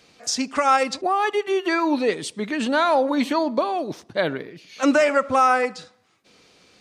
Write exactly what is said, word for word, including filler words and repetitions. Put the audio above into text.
He cried, "Why did he do this? Because now we shall both perish." And they replied,